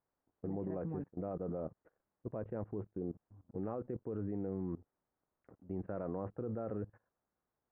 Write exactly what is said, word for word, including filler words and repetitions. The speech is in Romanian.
în modul acesta. Da, da, da. După aceea am fost în, în alte părți din, din țara noastră, dar